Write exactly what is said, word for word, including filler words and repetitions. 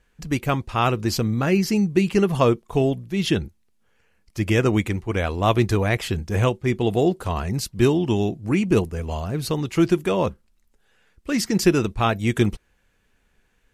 to become part of this amazing beacon of hope called Vision. Together we can put our love into action to help people of all kinds build or rebuild their lives on the truth of God. Please consider the part you can play.